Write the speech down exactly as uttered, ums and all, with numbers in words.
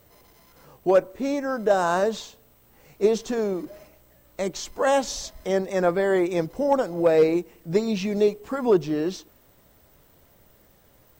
What Peter does is to express in, in a very important way these unique privileges